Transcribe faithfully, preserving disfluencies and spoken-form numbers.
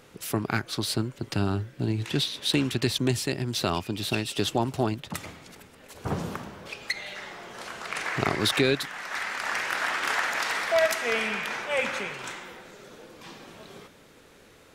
from Axelsen, but uh, then he just seemed to dismiss it himself and just say it's just one point. That was good. thirteen eighteen.